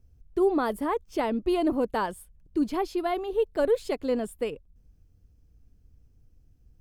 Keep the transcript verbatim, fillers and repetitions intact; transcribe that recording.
तू माझा चॅम्पियन होतास! तुझ्याशिवाय मी हे करूच शकले नसते.